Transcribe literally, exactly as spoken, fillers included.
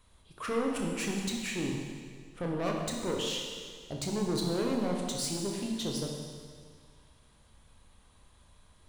He crawled from tree to tree, from log to bush, until he was near enough to see the features of